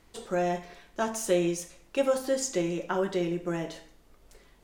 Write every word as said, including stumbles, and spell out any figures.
prayer that says, "Give us this day our daily bread."